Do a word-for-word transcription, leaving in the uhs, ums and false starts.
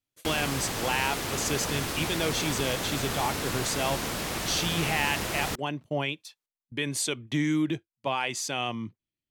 Flem's lab assistant, even though she's a she's a doctor herself, she had at one point been subdued by some